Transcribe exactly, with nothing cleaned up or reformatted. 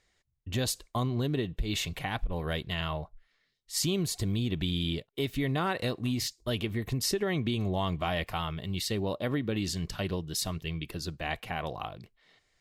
just unlimited patient capital right now seems to me to be, if you're not at least, like if you're considering being long Viacom and you say, well, everybody's entitled to something because of back catalog,